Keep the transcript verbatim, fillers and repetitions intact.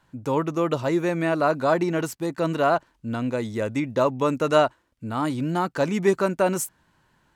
ದೊಡ್ ದೊಡ್ ಹೈವೇ ಮ್ಯಾಲ ಗಾಡಿ ನಡಸ್ಬೇಕಂದ್ರ ನಂಗ ಯದಿ ಡಬ್ ಅಂತದ, ನಾ ಇನ್ನಾ ಕಲಿಬೇಕಂತ ಅನಸ್.